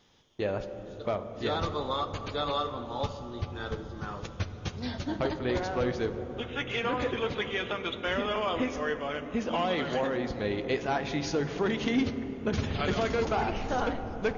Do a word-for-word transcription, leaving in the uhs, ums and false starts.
Yeah, that's well. Yeah. Do you have a lot? Do you have a lot of emulsion leaking out of his mouth? Hopefully explosive. Looks like you know. It looks like he has something to spare though. I wouldn't worry about him. His eye worries me. It's actually so freaky. Look, if I go back, look.